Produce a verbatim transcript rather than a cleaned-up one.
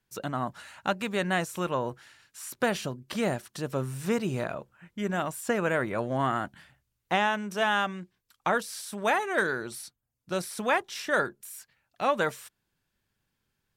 and I'll I'll give you a nice little special gift of a video. You know, say whatever you want. And um, our sweaters, the sweatshirts, oh, they're